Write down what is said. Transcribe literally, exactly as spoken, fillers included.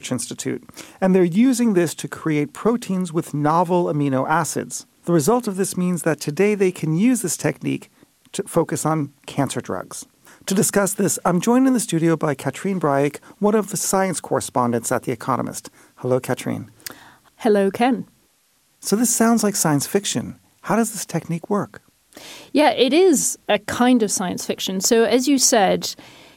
Institute, and they're using this to create proteins with novel amino acids. The result of this means that today they can use this technique to focus on cancer drugs. To discuss this, I'm joined in the studio by Katrien Bryk, one of the science correspondents at The Economist. Hello, Katrien. Hello, Ken. So this sounds like science fiction. How does this technique work? Yeah, it is a kind of science fiction. So as you said,